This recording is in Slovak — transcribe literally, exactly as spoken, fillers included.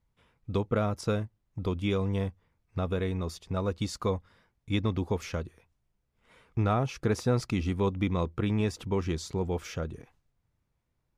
Do práce, do dielne, na verejnosť, na letisko, jednoducho všade. Náš kresťanský život by mal priniesť Božie slovo všade.